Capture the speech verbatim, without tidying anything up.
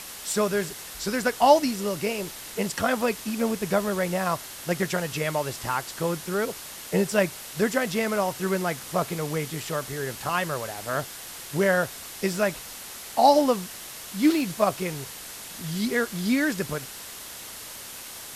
So there's so there's like all these little games, and it's kind of like even with the government right now, like they're trying to jam all this tax code through, and it's like they're trying to jam it all through in like fucking a way too short period of time or whatever, where it's like all of you need fucking year, years to put